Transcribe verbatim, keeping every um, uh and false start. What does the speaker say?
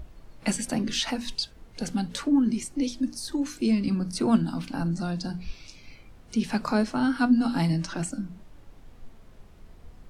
Es ist ein Geschäft, das man tunlichst nicht mit zu vielen Emotionen aufladen sollte. Die Verkäufer haben nur ein Interesse: